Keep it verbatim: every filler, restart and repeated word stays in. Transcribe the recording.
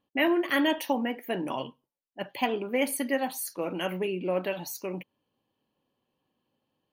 Mewn anatomeg ddynol, y pelfis ydy'r asgwrn a'r waelod yr asgwrn cefn.